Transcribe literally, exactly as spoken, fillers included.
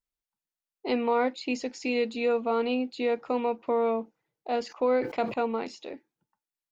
In March, he succeeded Giovanni Giacomo Porro as court Kapellmeister.